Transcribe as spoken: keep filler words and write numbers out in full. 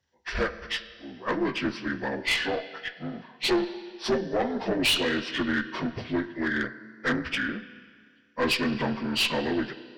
kept relatively well stocked. Mm. So for one coal slave to be completely empty, as when Duncan Scully